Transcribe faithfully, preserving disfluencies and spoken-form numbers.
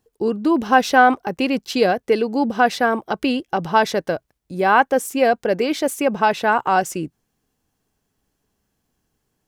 उर्दूभाषाम् अतिरिच्य तेलुगुभाषाम् अपि अभाषत, या तस्य प्रदेशस्य भाषा आसीत्।